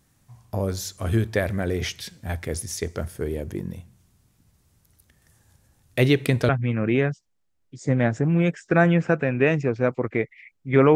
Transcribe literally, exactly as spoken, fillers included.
az a hőtermelést elkezdi szépen följebb vinni. Egyébként a las minorías, y se me hace muy extraño esa tendencia, o sea, porque yo lo